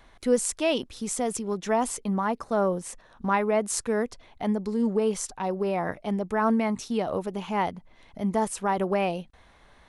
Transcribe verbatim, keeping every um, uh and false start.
To escape, he says he will dress in my clothes, my red skirt and the blue waist I wear and the brown mantilla over the head, and thus ride away.